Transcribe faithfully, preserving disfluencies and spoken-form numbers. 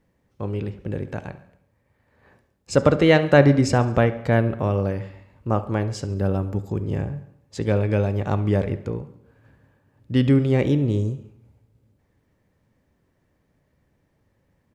memilih penderitaan. Seperti yang tadi disampaikan oleh Mark Manson dalam bukunya Segala-galanya Ambyar itu, di dunia ini